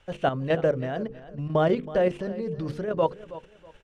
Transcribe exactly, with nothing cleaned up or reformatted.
सामन्यादरम्यान mic टायसनने दुसऱ्या box